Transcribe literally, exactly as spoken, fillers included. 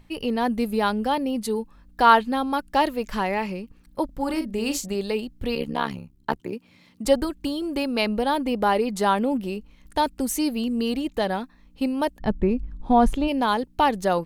ਇਨ੍ਹਾਂ ਦਿਵਯਾਂਗਾਂ ਨੇ ਜੋ ਕਾਰਨਾਮਾ ਕਰ ਵਿਖਾਇਆ ਹੈ, ਉਹ ਪੂਰੇ ਦੇਸ਼ ਦੇ ਲਈ ਪ੍ਰੇਰਣਾ ਹੈ ਅਤੇ ਜਦੋਂ ਟੀਮ ਦੇ ਮੈਂਬਰਾਂ ਦੇ ਬਾਰੇ ਜਾਣੋਗੇ ਤਾਂ ਤੁਸੀਂ ਵੀ ਮੇਰੀ ਤਰ੍ਹਾਂ ਹਿੰਮਤ ਅਤੇ ਹੌਸਲੇ ਨਾਲ ਭਰ ਜਾਓਗੇ।